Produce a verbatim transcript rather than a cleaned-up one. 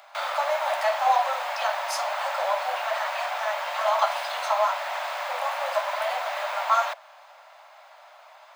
ก็ไม่เหมือนกันเพราะว่ามึงอย่างสมมติถ้าเกิดว่ากูมีปัญหาที่ทำงานทะเลาะกับพี่ๆเขาอ่ะกูก็คุยกับมึงไม่ได้เหมือนเดิมแล้วป่ะ